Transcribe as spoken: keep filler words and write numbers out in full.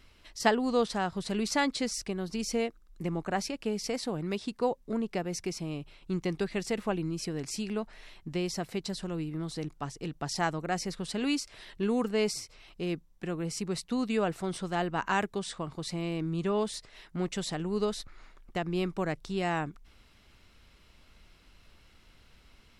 Saludos a José Luis Sánchez, que nos dice: democracia, ¿qué es eso? En México, única vez que se intentó ejercer fue al inicio del siglo. De esa fecha solo vivimos el, pas- el pasado. Gracias, José Luis. Lourdes, eh, Progresivo Estudio, Alfonso Dalva Arcos, Juan José Mirós, muchos saludos. También por aquí a